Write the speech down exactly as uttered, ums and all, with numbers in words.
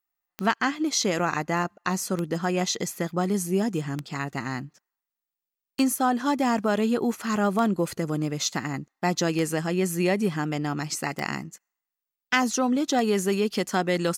و اهل شعر و ادب از سروده‌هایش استقبال زیادی هم کرده‌اند. این سالها درباره او فراوان گفته و نوشته‌اند و جایزه‌های زیادی هم به نامش زده‌اند. از جمله جایزه کتاب لس